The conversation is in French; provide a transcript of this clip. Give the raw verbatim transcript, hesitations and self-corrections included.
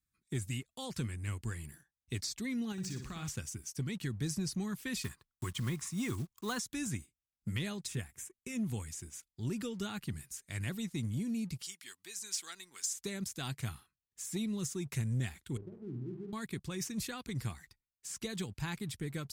is the ultimate no-brainer. It streamlines your processes to make your business more efficient, which makes you less busy. Mail checks, invoices, legal documents, and everything you need to keep your business running with Stamps dot com. Seamlessly connect with every marketplace and shopping cart. Schedule package pickups